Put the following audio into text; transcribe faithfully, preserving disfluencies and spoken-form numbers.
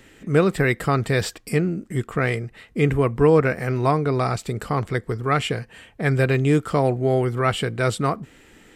military contest in Ukraine into a broader and longer-lasting conflict with Russia, and that a new Cold War with Russia does not